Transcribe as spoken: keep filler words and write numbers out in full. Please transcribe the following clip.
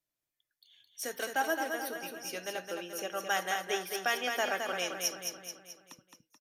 Se trataba de una subdivisión de la provincia romana de Hispania Tarraconense.